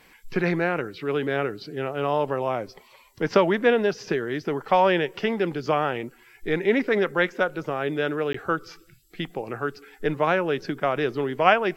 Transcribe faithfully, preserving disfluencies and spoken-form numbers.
Today matters, really matters, you know, in all of our lives. And so we've been in this series that we're calling it Kingdom Design. And anything that breaks that design then really hurts people and hurts and violates who God is. When we violate